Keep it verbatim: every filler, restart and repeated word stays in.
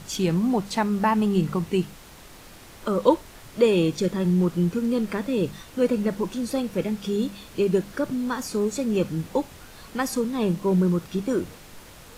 chiếm một trăm ba mươi nghìn công ty. Ở Úc, để trở thành một thương nhân cá thể, người thành lập hộ kinh doanh phải đăng ký để được cấp mã số doanh nghiệp Úc. Mã số này gồm mười một ký tự.